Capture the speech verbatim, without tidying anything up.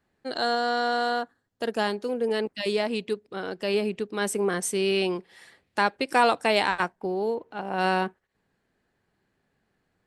eh, tergantung dengan gaya hidup eh, gaya hidup masing-masing. Tapi kalau kayak aku, eh,